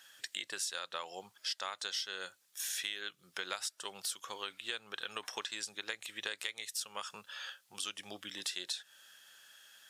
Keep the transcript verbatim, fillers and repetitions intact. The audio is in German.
geht es ja darum, statische Fehlbelastungen zu korrigieren, mit Endoprothesen Gelenke wieder gängig zu machen, um so die Mobilität